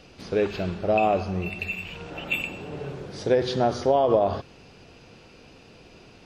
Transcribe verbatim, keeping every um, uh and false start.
Srećan praznik, srećna slava.